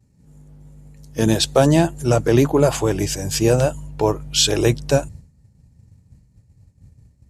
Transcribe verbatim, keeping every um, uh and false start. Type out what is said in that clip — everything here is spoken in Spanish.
En España, la película fue licenciada por Selecta.